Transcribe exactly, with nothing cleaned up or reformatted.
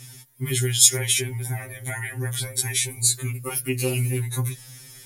Image registration and invariant representations could both be done in a copy.